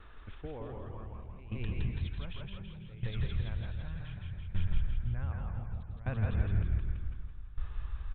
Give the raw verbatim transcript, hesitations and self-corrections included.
Before, eight expression based satisfaction. Now, gratitude.